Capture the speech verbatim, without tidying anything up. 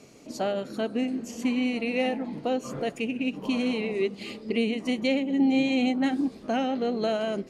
Сахабы сирер бастаки кивит, президентинен талылан,